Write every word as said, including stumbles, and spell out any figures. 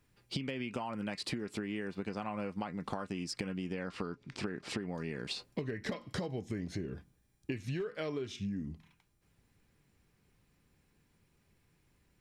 he may be gone in the next two or three years because I don't know if Mike McCarthy's going to be there for three three more years. Okay, cu- couple things here. If you're L S U,